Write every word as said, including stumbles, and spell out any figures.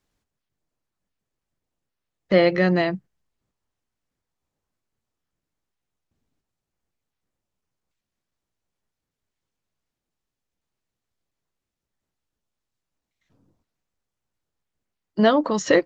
Pega, né? Não, com certeza.